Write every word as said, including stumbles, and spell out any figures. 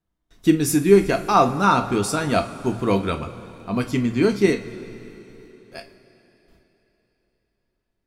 Kimisi diyor ki al ne yapıyorsan yap bu programı. Ama kimi diyor ki